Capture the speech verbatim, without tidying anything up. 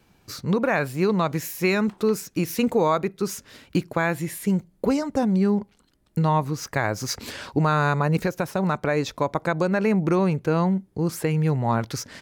No Brasil, novecentos e cinco óbitos e quase cinquenta mil novos casos. Uma manifestação na praia de Copacabana lembrou, então, os cem mil mortos.